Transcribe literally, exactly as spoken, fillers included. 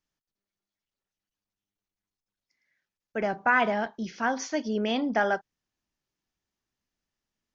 Prepara i fa el seguiment de la